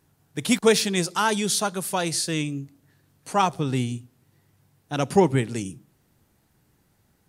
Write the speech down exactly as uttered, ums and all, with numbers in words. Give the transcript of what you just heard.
The key question is, are you sacrificing properly and appropriately?